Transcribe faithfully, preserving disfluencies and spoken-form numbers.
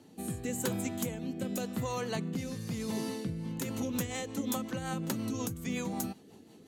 T'es sorti qu'aime, t'as pas de folle la guiou-piou. T'es promet tout ma plat pour toute vie.